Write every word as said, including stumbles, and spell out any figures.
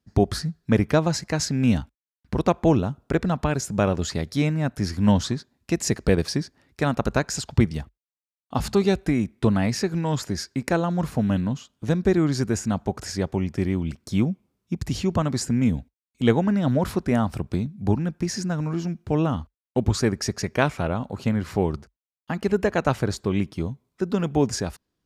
υπόψη μερικά βασικά σημεία. Πρώτα απ' όλα, πρέπει να πάρεις την παραδοσιακή έννοια της γνώσης και της εκπαίδευσης και να τα πετάξεις στα σκουπίδια. Αυτό γιατί το να είσαι γνώστης ή καλά μορφωμένος δεν περιορίζεται στην απόκτηση απολυτηρίου λυκείου ή πτυχίου πανεπιστημίου. Οι λεγόμενοι αμόρφωτοι άνθρωποι μπορούν επίσης να γνωρίζουν πολλά, όπως έδειξε ξεκάθαρα ο Χένρι Φόρντ. Αν και δεν τα κατάφερε στο Λύκειο, δεν τον εμπόδισε αυτό